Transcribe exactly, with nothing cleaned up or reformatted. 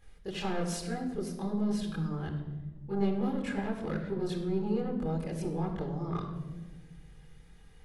The child's strength was almost gone when they met a traveler who was reading in a book as he walked along.